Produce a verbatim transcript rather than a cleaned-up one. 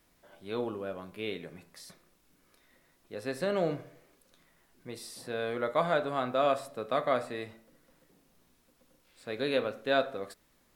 jõuluevangeeliumiks. Ja see sõnum, mis üle kahe tuhande aasta tagasi sai kõigepealt teatavaks